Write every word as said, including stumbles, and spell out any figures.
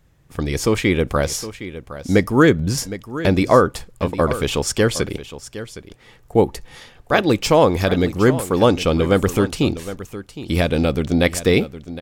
From the Associated Press, the Associated Press McRibs, McRibs and the Art of the Artificial, art Scarcity. Artificial Scarcity. Quote, Bradley Chong had Bradley a McRib Chong for lunch on November thirteenth. He had another the next day.